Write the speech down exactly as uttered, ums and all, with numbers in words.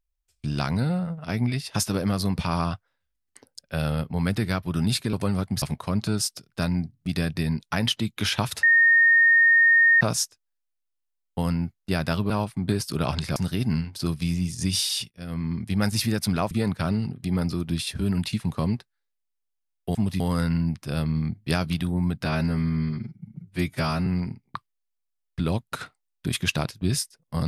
lange eigentlich, hast aber immer so ein paar äh, Momente gehabt, wo du nicht gelaufen laufen konntest, dann wieder den Einstieg geschafft hast und ja, darüber laufen bist oder auch nicht laufen reden, so wie sich, ähm, wie man sich wieder zum Laufen motivieren kann, wie man so durch Höhen und Tiefen kommt und, und ähm, ja, wie du mit deinem veganen Blog durchgestartet bist und